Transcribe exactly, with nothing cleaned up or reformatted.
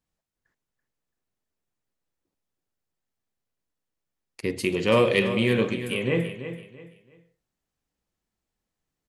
Que chico, yo, el mío lo que tiene,